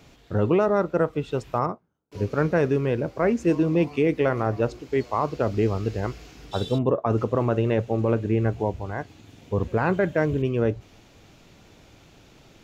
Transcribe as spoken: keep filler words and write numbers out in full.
ரெகுலரா இருக்கிற ஃபிஷ்ஷஸ் தான். டிஃப்ரெண்ட்டா எதுவுமே இல்ல. பிரைஸ் எதுவுமே கேட்கல. நான் ஜஸ்ட் போய் பார்த்துட்டு அப்படியே வந்துட்டேன். அதுக்கப்புறம் அதுக்கப்புறம் பார்த்தீங்கன்னா எப்பவும் போல கிரீன் அக்வா போனேன். ஒரு பிளான்டட் டேங்க் நீங்க வை